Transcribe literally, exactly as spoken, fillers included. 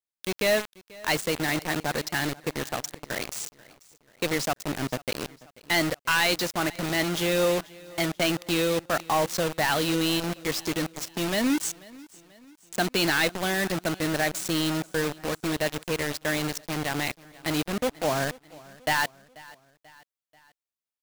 you give, I say nine times out of ten, give yourself some grace. Give yourself some empathy. And I just want to commend you and thank you for also valuing your students as humans. Something I've learned and something that I've seen through working with educators during this pandemic and even before, that